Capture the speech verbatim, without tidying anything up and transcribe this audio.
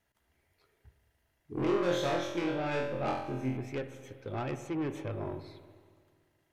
Neben der Schauspielerei brachte sie bis jetzt drei Singles heraus.